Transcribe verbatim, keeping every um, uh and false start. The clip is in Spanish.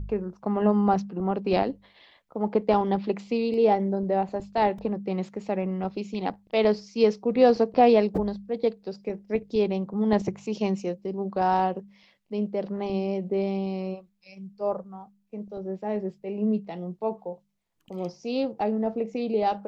que es como lo más primordial, como que te da una flexibilidad en donde vas a estar, que no tienes que estar en una oficina, pero sí es curioso que hay algunos proyectos que requieren como unas exigencias de lugar, de internet, de entorno, que entonces a veces te limitan un poco, como sí hay una flexibilidad,